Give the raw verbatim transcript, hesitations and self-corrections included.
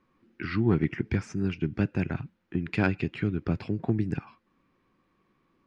Joue avec le personnage de Batala, une caricature de patron combinard.